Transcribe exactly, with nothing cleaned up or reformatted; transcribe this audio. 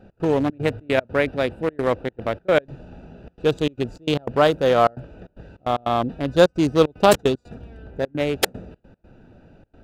Cool, let me hit the uh, brake light for you real quick if I could, just so you can see how bright they are. Um, and just these little touches that make